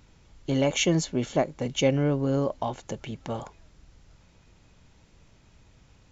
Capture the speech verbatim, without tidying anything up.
elections reflect the general will of the people